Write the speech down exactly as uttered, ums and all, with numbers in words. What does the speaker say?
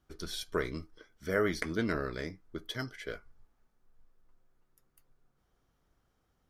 of the spring varies linearly with temperature.